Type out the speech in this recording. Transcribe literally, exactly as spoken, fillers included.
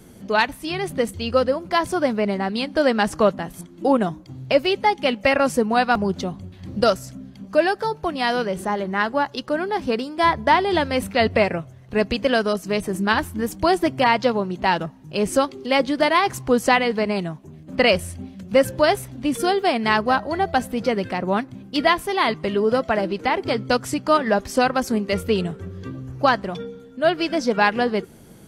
Actuar si eres testigo de un caso de envenenamiento de mascotas. uno. Evita que el perro se mueva mucho. dos. Coloca un puñado de sal en agua y con una jeringa dale la mezcla al perro. Repítelo dos veces más después de que haya vomitado. Eso le ayudará a expulsar el veneno. tres. Después, disuelve en agua una pastilla de carbón y dásela al peludo para evitar que el tóxico lo absorba su intestino. cuatro. No olvides llevarlo al veterinario.